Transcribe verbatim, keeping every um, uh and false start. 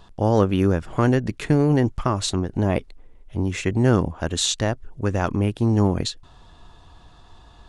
All of you have hunted the coon and possum at night, and you should know how to step without making noise.